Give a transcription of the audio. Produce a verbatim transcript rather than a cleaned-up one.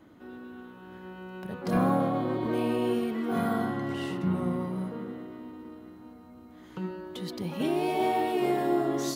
but I don't need much more just to hear